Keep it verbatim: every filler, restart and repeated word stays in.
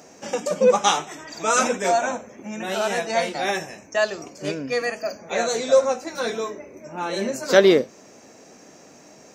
बाहर दे चलो एक के बेर चलिए।